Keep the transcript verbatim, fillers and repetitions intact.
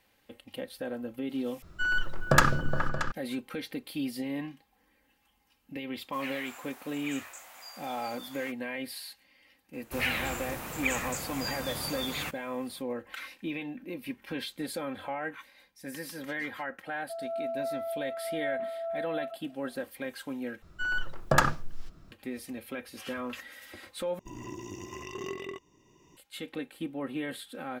I can catch that on the video. As you push the keys in, they respond very quickly. Uh, it's very nice. It doesn't have that, you know, how some have that sluggish bounce, or even if you push this on hard, since this is very hard plastic, it doesn't flex here. I don't like keyboards that flex when you're this and it flexes down. So Chiclet keyboard here, uh,